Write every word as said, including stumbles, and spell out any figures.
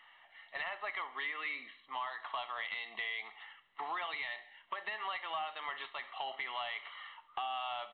And it has like a really smart, clever ending. Brilliant. But then like a lot of them are just like pulpy, like, uh,